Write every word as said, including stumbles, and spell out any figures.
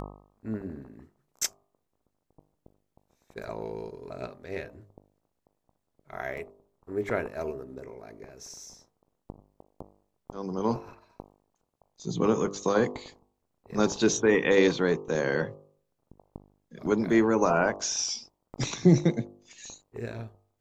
Hmm. Fell. Oh, man. Alright. Let me try an L in the middle, I guess. L in the middle? This is what it looks like. Yeah. Let's just say A is right there. It okay. wouldn't be relax. Yeah.